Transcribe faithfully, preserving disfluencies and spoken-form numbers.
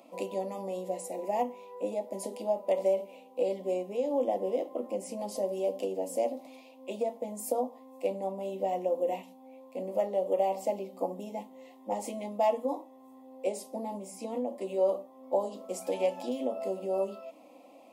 que yo no me iba a salvar. Ella pensó que iba a perder el bebé o la bebé porque en sí no sabía qué iba a hacer. Ella pensó que no me iba a lograr, que no iba a lograr salir con vida. Mas, sin embargo, es una misión lo que yo hoy estoy aquí, lo que yo hoy